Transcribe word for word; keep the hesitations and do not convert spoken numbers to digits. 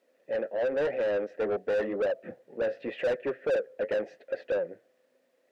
and on their hands they will bear you up, lest you strike your foot against a stone.